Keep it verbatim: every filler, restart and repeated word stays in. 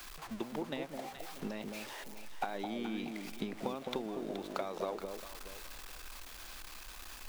do boneco, né? Aí, enquanto o casal